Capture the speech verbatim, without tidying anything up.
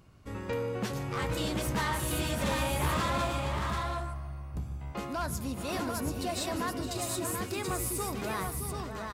Aqui no espaço sideral, nós vivemos no que é chamado de sistema solar.